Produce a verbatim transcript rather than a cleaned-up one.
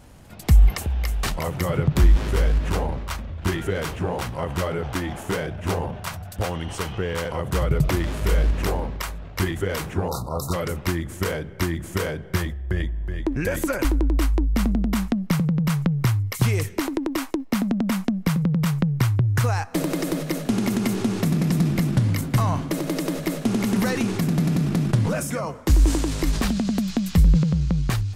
I've got a big fat drum, big fat drum. I've got a big fat drum, pounding so bad. I've got a big fat drum, big fat drum. I've got a big fat, big fat, big, big, big. Listen. Yeah. Clap. Uh. You ready? Let's go.